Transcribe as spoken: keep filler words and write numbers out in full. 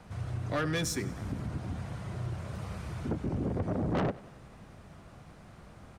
are missing.